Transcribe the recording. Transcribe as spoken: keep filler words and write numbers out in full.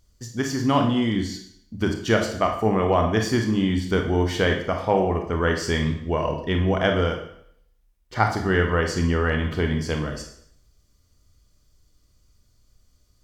This is not news that's just about Formula One. This is news that will shape the whole of the racing world in whatever category of racing you're in, including sim racing.